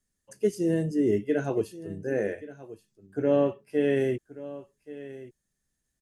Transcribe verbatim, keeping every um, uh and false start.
어떻게 지내는지 얘기를 하고 싶은데 그렇게 그렇게